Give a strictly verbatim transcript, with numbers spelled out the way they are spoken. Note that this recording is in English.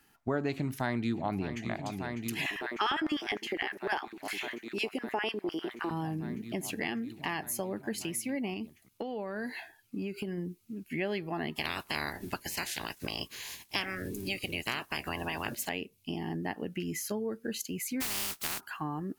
where they can find you on the internet. On the internet, well, you can find me on Instagram at Soulworker Stacey Renee, or you can really want to get out there and book a session with me, and you can do that by going to my website, and that would be soulworker stacey renee dot com,